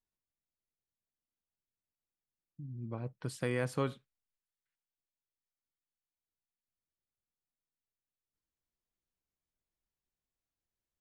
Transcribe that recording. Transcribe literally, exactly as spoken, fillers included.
बात तो सही है, सोच।